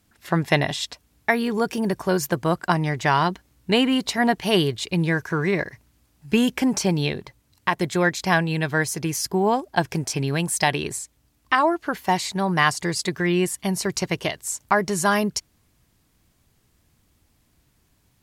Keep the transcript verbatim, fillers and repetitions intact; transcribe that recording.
from finished? Are you looking to close the book on your job? Maybe turn a page in your career? Be continued at the Georgetown University School of Continuing Studies. Our professional master's degrees and certificates are designed to